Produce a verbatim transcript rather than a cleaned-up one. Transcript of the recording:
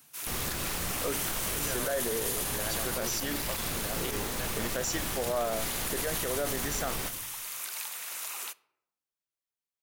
Okay. Celle-là, elle est un petit peu facile. Elle est facile pour euh, quelqu'un qui regarde des dessins.